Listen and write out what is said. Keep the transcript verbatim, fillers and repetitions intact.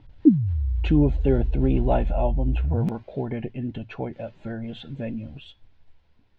Two of their three live albums were recorded in Detroit at various venues.